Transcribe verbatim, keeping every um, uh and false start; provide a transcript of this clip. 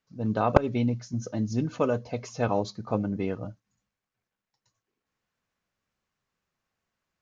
Wenn dabei wenigstens ein sinnvoller Text herausgekommen wäre.